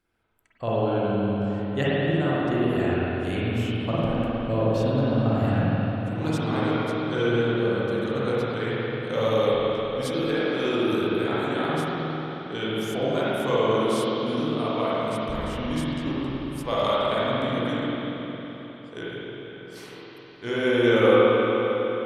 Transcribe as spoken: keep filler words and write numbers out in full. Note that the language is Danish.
Og øh, ja, mit navn det er Janus Holmberg, og ved siden af mig har jeg Jonas Mejlert, øh, og det er godt at være tilbage. Og vi sidder her med Bjarne Jørgensen, øh, formand for Smedearbejdernes Pensionistklub fra Herning. Øh, øh,